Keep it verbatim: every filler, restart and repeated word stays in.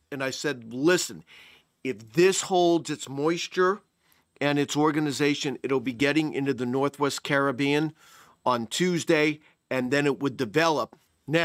And I said, listen, if this holds its moisture and its organization, it'll be getting into the Northwest Caribbean on Tuesday, and then it would develop